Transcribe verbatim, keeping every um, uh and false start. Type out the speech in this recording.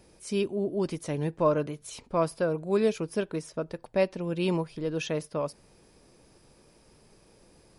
u uticajnoj porodici. Postao je orguljaš u crkvi Svetog Petra u Rimu hiljadu šeststo osme.